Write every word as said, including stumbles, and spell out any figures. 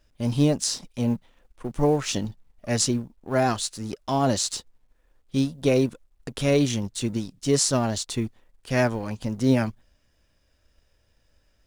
and hence in proportion as he roused the honest, he gave occasion to the dishonest to cavil and condemn.